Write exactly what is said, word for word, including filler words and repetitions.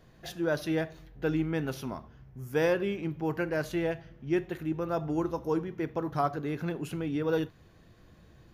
next जो ऐसे है तलीम नस्मा, वेरी इंपॉर्टेंट ऐसे है, ये तकरीबन आप बोर्ड का कोई भी पेपर उठा कर देख लें उसमें ये वाला